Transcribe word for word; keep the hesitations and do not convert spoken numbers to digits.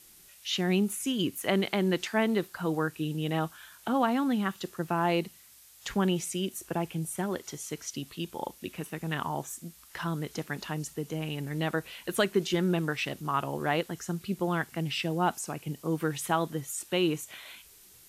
sharing seats and, and the trend of co-working, you know, oh, I only have to provide twenty seats, but I can sell it to sixty people because they're going to all come at different times of the day. And they're never, it's like the gym membership model, right? Like some people aren't going to show up, so I can oversell this space.